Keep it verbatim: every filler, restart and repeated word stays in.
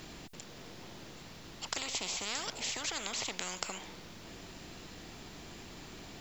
включи сериал ищу жену с ребенком